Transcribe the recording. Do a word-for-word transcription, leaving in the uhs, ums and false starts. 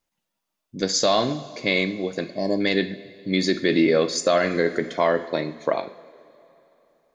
The song came with an animated music video starring a guitar-playing frog.